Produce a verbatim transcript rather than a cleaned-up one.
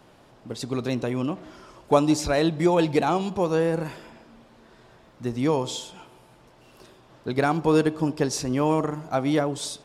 Versículo treinta y uno. Cuando Israel vio el gran poder de Dios, el gran poder con que el Señor había